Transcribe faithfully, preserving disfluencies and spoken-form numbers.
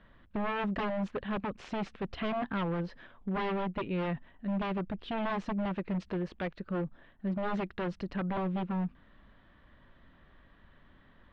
The roar of guns that had not ceased for ten hours wearied the ear and gave a peculiar significance to the spectacle, as music does to tableaux vivants.